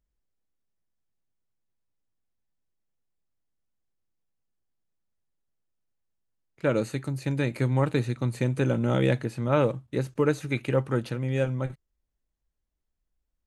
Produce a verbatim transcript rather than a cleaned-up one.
Claro, soy consciente de que he muerto y soy consciente de la nueva vida que se me ha dado. Y es por eso que quiero aprovechar mi vida al máximo.